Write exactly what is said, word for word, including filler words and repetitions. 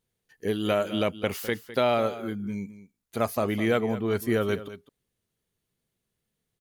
la, la perfecta trazabilidad, como tú decías, de